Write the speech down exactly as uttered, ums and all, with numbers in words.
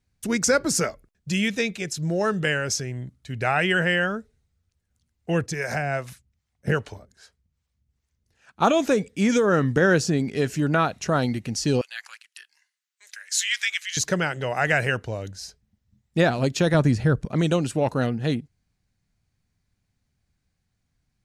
this week's episode. Do you think it's more embarrassing to dye your hair or to have hair plugs? I don't think either are embarrassing if you're not trying to conceal it and act like you didn't. Okay, so you think if you just come out and go, I got hair plugs. Yeah, like check out these hair plugs. I mean, don't just walk around, hey.